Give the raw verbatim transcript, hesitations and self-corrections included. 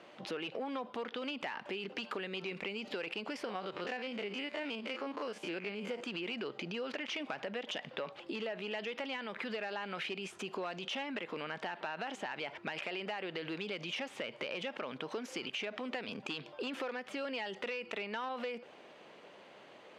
un'opportunità per il piccolo e medio imprenditore che in questo modo potrà vendere direttamente con costi organizzativi ridotti di oltre il cinquanta per cento. Il villaggio italiano chiuderà l'anno fieristico a dicembre con una tappa a Varsavia, ma il calendario del duemiladiciassette è già pronto con sedici appuntamenti. Informazioni al tre tre nove